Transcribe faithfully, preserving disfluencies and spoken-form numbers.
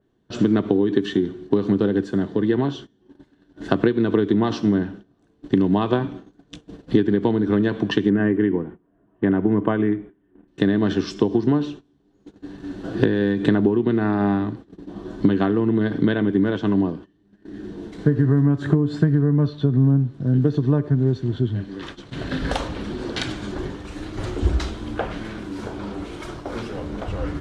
με την απογοήτευση που έχουμε τώρα για τη στεναχώρια μας. Θα πρέπει να προετοιμάσουμε την ομάδα για την επόμενη χρονιά που ξεκινάει γρήγορα. Για να μπούμε πάλι και να είμαστε στους στόχους μας ε, και να μπορούμε να μεγαλώνουμε μέρα με τη μέρα σαν ομάδα. Thank you very much, coach. Thank you very much, gentlemen, and best of luck in the rest of the season.